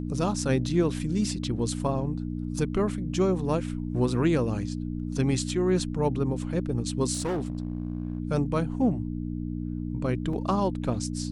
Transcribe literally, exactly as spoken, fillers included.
Thus ideal felicity was found, the perfect joy of life was realized, the mysterious problem of happiness was solved. And by whom? By two outcasts,